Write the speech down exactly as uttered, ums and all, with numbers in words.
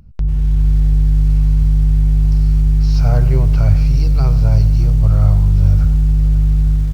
салют афина зайди в браузер